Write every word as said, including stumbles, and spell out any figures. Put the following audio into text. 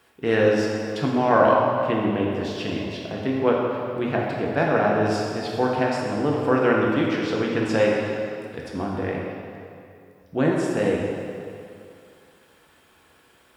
is tomorrow, can you make this change? I think what we have to get better at is, is forecasting a little further in the future so we can say, it's Monday, Wednesday,